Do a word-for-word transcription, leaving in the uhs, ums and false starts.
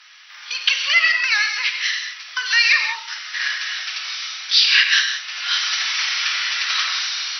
कितने दिन भी ऐसे अल्लाह ये हो